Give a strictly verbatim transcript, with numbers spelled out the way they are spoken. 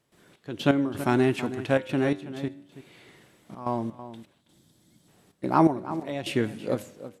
Consumer Financial Protection Agency. Um, and I want to ask you a, a